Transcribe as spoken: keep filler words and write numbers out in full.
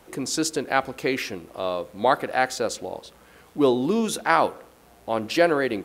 consistent application of market access laws will lose out on generating